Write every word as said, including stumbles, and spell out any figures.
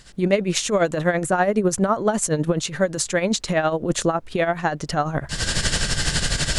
You may be sure that her anxiety was not lessened when she heard the strange tale which Lapierre had to tell her.